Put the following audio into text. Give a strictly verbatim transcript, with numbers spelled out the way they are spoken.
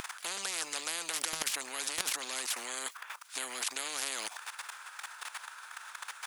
Only in the land of Goshen, where the Israelites were, there was no hail.